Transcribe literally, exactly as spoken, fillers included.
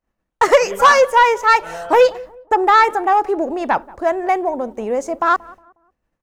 ใช่ใช่ใช่เฮ้ยจำได้จำได้ว่าพี่บุ๊กมีแบบเพื่อนเล่นวงดนตรีด้วยใช่ปะ